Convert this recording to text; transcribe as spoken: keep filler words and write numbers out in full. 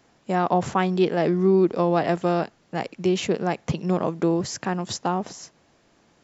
ya or find it like rude or whatever like they should like take note of those kind of stuffs